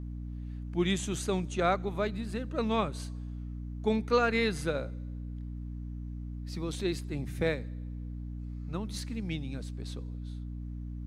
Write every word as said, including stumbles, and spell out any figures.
Por isso São Tiago vai dizer para nós, com clareza, se vocês têm fé, não discriminem as pessoas.